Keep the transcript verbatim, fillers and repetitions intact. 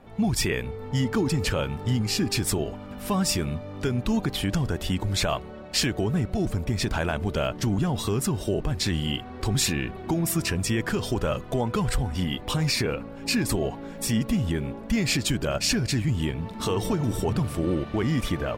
目前已构建成影视制作、发行等多个渠道的提供商，是国内部分电视台栏目的主要合作伙伴之一。同时，公司承接客户的广告创意、拍摄、制作及电影、电视剧的摄制运营和会务活动服务为一体的